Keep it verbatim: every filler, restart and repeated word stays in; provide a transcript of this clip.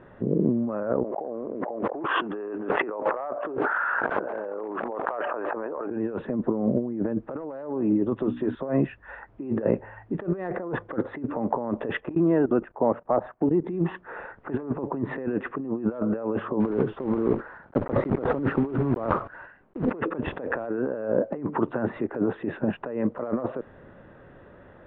uma, um, um concurso de, de tiro ao prato. Uh, os mortais fazem também, organizam sempre um, um evento paralelo e as outras associações idem. E também há aquelas que participam com tasquinhas, outros com espaços positivos, depois também para conhecer a disponibilidade delas sobre, sobre a participação nos Fabulosos no Barro. E depois para destacar uh, a importância que as associações têm para a nossa